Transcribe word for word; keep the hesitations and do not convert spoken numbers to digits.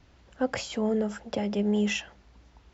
аксенов дядя миша